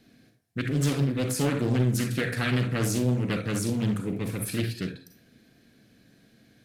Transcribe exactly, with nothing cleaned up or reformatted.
Mit unseren Überzeugungen sind wir keiner Person oder Personengruppe verpflichtet.